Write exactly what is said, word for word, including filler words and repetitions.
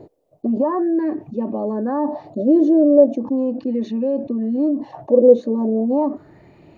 Туяннӑ япалана йышӑ ӑннӑ чухне килӗшӗве туллин пурнӑҫланине